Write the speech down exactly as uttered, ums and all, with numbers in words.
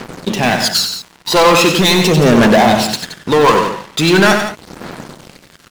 tasks. So she came to him and asked, "Lord, do you not